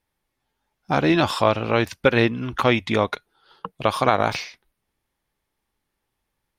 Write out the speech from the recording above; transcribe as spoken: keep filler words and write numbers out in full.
Ar un ochr yr oedd bryn coediog, yr ochr arall